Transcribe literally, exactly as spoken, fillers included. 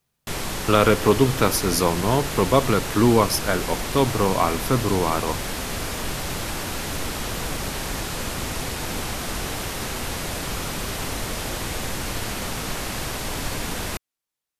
La reprodukta sezono probable pluas el oktobro al februaro.